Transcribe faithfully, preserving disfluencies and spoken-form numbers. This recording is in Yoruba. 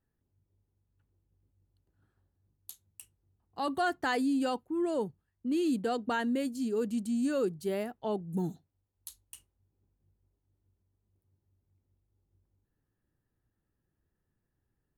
Ọgọ́ta yíyọ kúrò ní ìdọ́gba méjì odidi yóò jẹ́ ọgbọ̀n.